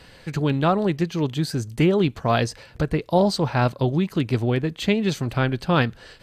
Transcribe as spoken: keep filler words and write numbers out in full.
to win not only Digital Juice's daily prize, but they also have a weekly giveaway that changes from time to time.